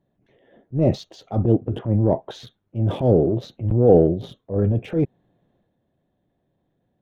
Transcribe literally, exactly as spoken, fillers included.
Nests are built between rocks, in holes in walls or in a tree.